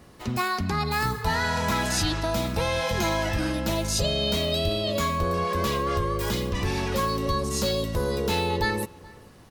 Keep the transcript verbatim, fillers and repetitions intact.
だから私とても嬉しいよ。よろしくね。